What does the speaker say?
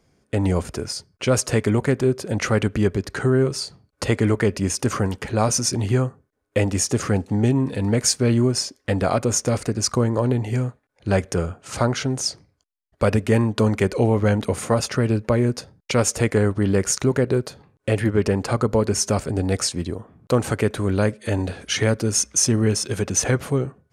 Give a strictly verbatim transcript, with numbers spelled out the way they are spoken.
any of this. Just take a look at it and try to be a bit curious. Take a look at these different classes in here and these different min and max values and the other stuff that is going on in here, like the functions. But again, don't get overwhelmed or frustrated by it. Just take a relaxed look at it, and we will then talk about this stuff in the next video. Don't forget to like and share this series if it is helpful.